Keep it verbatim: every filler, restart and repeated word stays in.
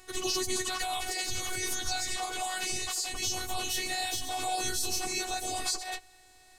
Social music dot com contains new reviews for classic pop and R and B, and be sure to follow Shane Nash on all your social media platforms.